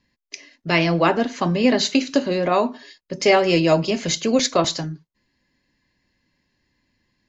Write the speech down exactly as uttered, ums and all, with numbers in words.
By in oarder fan mear as fyftich euro betelje jo gjin ferstjoerskosten.